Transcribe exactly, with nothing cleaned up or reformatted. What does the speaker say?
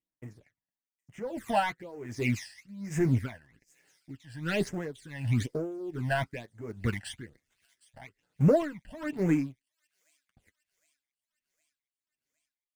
Joe Flacco is a seasoned veteran, which is a nice way of saying he's old and not that good, but experienced. Right? More importantly,